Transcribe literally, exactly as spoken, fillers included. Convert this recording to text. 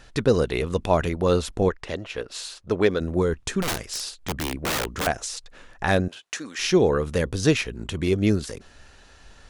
stability of the party was portentous. The women were too nice to be well-dressed, and too sure of their position to be amusing.